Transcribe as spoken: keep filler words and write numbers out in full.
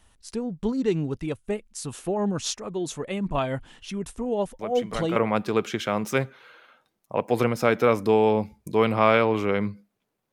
Still bleeding with the effects of former struggles for empire, she would throw off all play. Lepším brankárom máte lepšie šance, ale pozrieme sa aj teraz do, do en há el, že